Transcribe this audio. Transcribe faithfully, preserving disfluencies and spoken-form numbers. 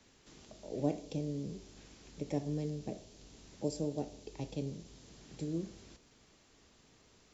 what can the government, but also what I can do.